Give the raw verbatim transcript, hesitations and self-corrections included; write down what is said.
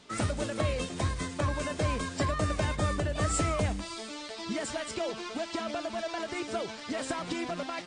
Tell me when the rain, tell me when the day, check out when the bad boy with it, let's hear. Yes, let's go. Work out better when the melody flow. Yes, I'll keep on the mic.